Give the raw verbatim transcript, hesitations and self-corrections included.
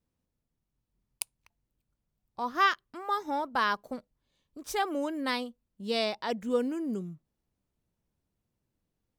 Ɔha mmɔho baako nkyɛmu nnan yɛ aduonu nnum.